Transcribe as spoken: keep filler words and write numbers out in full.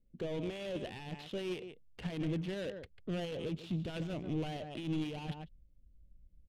Gomez actually kind of a jerk, right? Like, she doesn't let Inuyasha